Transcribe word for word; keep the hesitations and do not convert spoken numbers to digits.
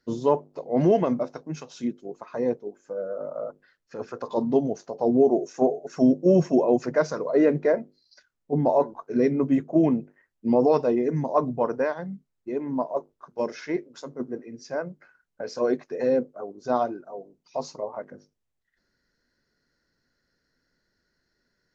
بالظبط. عموما بقى في تكوين شخصيته، في حياته، في في, في تقدمه، في تطوره، في, في وقوفه او في كسله ايا كان. هم أك... لانه بيكون الموضوع ده يا اما اكبر داعم، يا اما اكبر شيء مسبب للانسان سواء اكتئاب او زعل او حسره وهكذا.